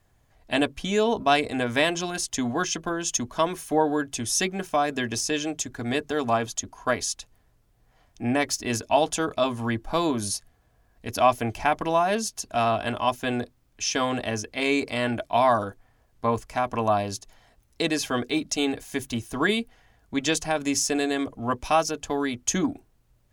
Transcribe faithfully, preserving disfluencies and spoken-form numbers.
An appeal by an evangelist to worshipers to come forward to signify their decision to commit their lives to Christ. Next is altar of repose. It's often capitalized uh, and often shown as A and R, both capitalized. It is from eighteen fifty-three. We just have the synonym repository to.